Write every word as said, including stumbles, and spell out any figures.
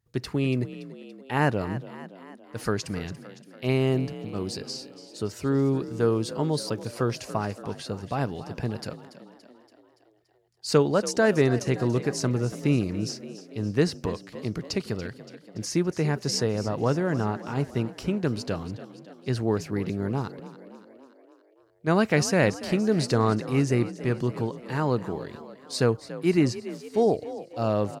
between Adam, the first man, and Moses. So through those, almost like the first five books of the Bible, the Pentateuch. So let's dive in and take a look at some of the themes in this book in particular and see what they have to say about whether or not I think Kingdom's Dawn is worth reading or not. Now, like I said, Kingdom's Dawn is a biblical allegory, so it is full of